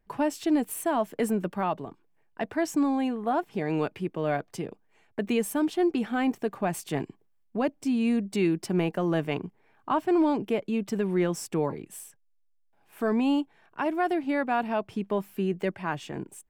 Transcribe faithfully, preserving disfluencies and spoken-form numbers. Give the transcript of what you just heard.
question itself isn't the problem. I personally love hearing what people are up to. But the assumption behind the question, what do you do to make a living, often won't get you to the real stories. For me, I'd rather hear about how people feed their passions,